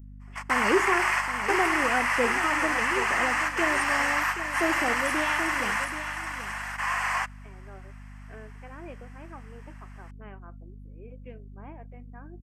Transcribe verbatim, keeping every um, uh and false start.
Bạn nghĩ sao? Có nên nhiều uh, truyền thông trên những cái gọi là các kênh uh, social media không nhỉ? À rồi, ờ, cái đó thì tôi thấy hầu như các hoạt động nào họ cũng sẽ truyền bá ở trên đó.